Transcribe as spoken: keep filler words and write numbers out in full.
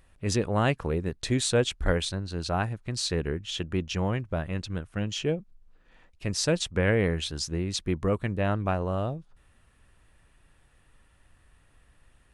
Is it likely that two such persons as I have considered should be joined by intimate friendship? Can such barriers as these be broken down by love?